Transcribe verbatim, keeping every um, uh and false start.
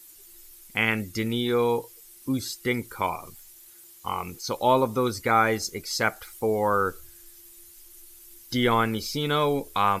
and Danil Ustinkov. Um, so all of those guys except for Dionysino um,